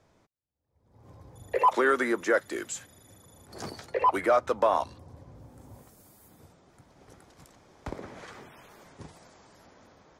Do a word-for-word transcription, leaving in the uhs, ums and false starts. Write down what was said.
Clear the objectives. We got the bomb.